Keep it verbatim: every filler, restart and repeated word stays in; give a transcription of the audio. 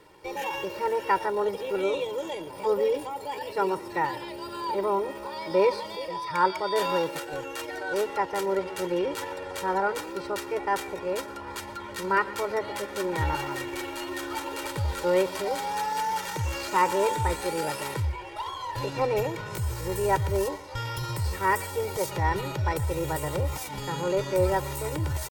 এখানে কাঁচামরিচগুলো খুবই চমৎকার এবং বেশ ঝাল পদের হয়ে থাকে। এই কাঁচামরিচগুলি সাধারণ কৃষকের কাছ থেকে মাঠ পর্যায় থেকে কিনে আনা হয়। রয়েছে শাকের পাইকারি বাজার। এখানে যদি আপনি শাক কিনতে চান পাইকারি বাজারে তাহলে পেয়ে যাচ্ছেন